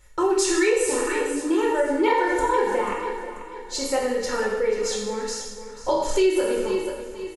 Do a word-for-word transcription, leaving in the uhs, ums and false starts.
Oh, Teresa, I never, never thought of that, she said in a tone of greatest remorse. Oh, please let me, please let me.